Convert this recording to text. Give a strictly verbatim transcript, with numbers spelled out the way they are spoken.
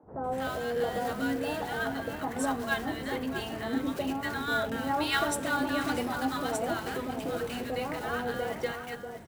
ලබා දීලා සම්පන්න වෙන ඉතින් මම හිතනවා මේ අවස්ථාව නියම මගේ හොඳම අවස්ථාවක් මම තීරණය කරා ජාත්‍ය